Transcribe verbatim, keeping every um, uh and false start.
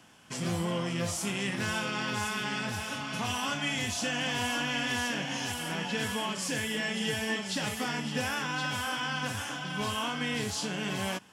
روی سینه‌ات همیشه اگه واسه یه کفن در وامیشه.